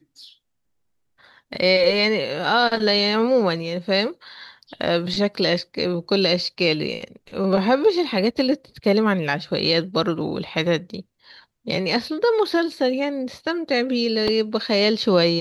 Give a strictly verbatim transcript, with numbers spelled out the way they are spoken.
إيه يعني اه لا يعني عموما يعني فاهم. آه، بشكل أشك... بكل اشكاله يعني. وما بحبش الحاجات اللي بتتكلم عن العشوائيات برضو والحاجات دي. يعني اصل ده مسلسل يعني نستمتع بيه، لا يبقى خيال شوية.